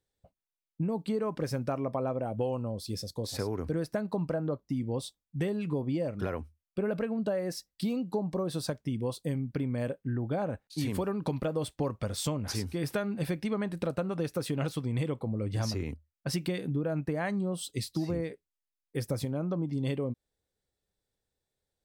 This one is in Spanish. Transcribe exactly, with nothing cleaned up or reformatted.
No quiero presentar la palabra bonos y esas cosas. Seguro. Pero están comprando activos del gobierno. Claro. Pero la pregunta es, ¿quién compró esos activos en primer lugar? Sí. Y fueron comprados por personas sí. que están efectivamente tratando de estacionar su dinero, como lo llaman. Sí. Así que durante años estuve sí. estacionando mi dinero en